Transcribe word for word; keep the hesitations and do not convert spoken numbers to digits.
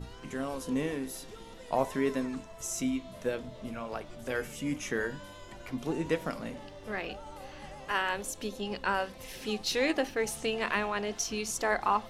journals, news, all three of them see the, you know, like their future completely differently. Right. Um, speaking of the future, the first thing I wanted to start off